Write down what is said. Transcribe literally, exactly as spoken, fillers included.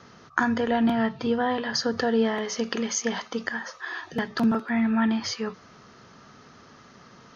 Ante la negativa de las autoridades eclesiásticas, la tumba permaneció protegida.